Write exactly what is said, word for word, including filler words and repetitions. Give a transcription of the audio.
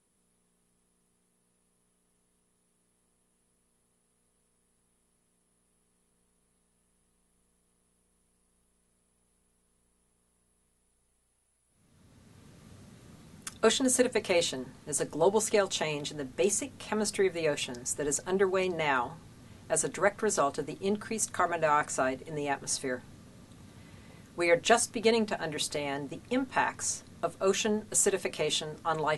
Ocean acidification is a global-scale change in the basic chemistry of the oceans that is underway now as a direct result of the increased carbon dioxide in the atmosphere. We are just beginning to understand the impacts of ocean acidification on life